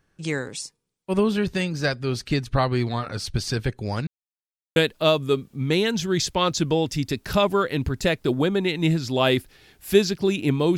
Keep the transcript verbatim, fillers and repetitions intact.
years. Well, those are things that those kids probably want a specific one. That of the man's responsibility to cover and protect the women in his life, physically, emotionally,